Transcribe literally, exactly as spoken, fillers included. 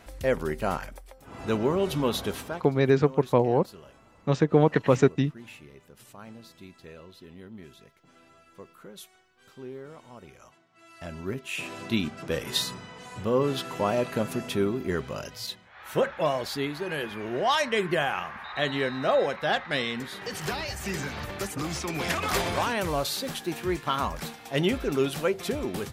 every time. The world's most effective. Comer eso, por favor. No sé cómo te pasa a ti. Appreciate the finest details in your music for crisp, clear audio and rich, deep bass. Bose Quiet Comfort two earbuds. Football season is winding down, and you know what that means. It's diet season. Let's lose some weight. Ryan lost sixty-three pounds, and you can lose weight too with